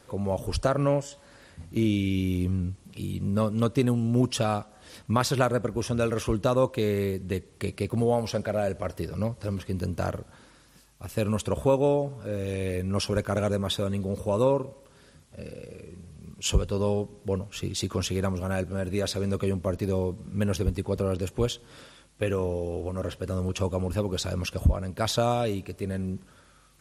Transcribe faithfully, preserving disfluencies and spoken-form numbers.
cómo ajustarnos y, y no, no tiene mucha... Más es la repercusión del resultado que de que, que cómo vamos a encarar el partido, ¿no? Tenemos que intentar hacer nuestro juego, eh, no sobrecargar demasiado a ningún jugador, eh, sobre todo, bueno, si, si consiguiéramos ganar el primer día sabiendo que hay un partido menos de veinticuatro horas después, pero bueno, respetando mucho a Oca Murcia porque sabemos que juegan en casa y que tienen